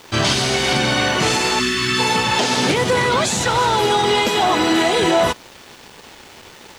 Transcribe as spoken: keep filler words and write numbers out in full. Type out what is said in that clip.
别对我说永远永远永远。